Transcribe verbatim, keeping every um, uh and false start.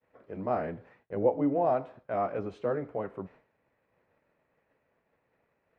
in mind. And what we want uh, as a starting point for